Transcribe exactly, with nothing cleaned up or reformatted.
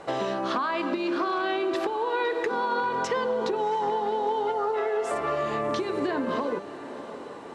Hide behind forgotten doors. Give them hope.